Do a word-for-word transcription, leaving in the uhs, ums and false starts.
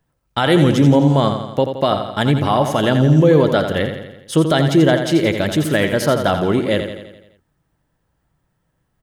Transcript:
आरे म्हजीं मम्मा, पप्पा आनी भाव फाल्यां मुंबय वतात रे, सो तांची रातची एकाची फ्लायट आसा दाबोळी एर